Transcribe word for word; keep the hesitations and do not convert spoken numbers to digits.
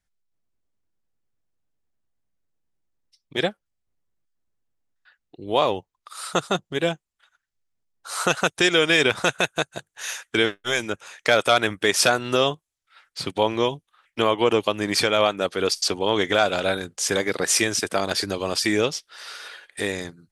Mira, wow, mira, telonero, tremendo. Claro, estaban empezando, supongo, no me acuerdo cuándo inició la banda, pero supongo que claro, ahora será que recién se estaban haciendo conocidos. Eh,